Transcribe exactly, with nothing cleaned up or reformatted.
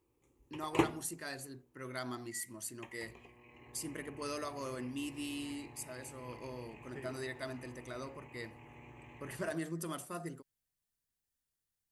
no hago la música desde el programa mismo, sino que siempre que puedo lo hago en MIDI, ¿sabes? O, o conectando Sí. directamente el teclado porque, porque para mí es mucho más fácil.